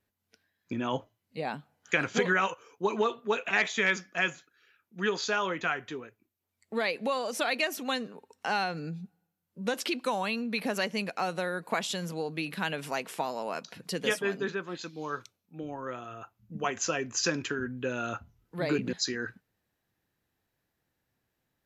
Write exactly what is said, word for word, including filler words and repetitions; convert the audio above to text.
You know? Yeah. Got to figure well, out what, what, what actually has, has real salary tied to it. Right. Well, so I guess when, um, let's keep going because I think other questions will be kind of like follow up to this. Yeah, there's, one. there's definitely some more, more, uh, Whiteside centered, uh, right. goodness here.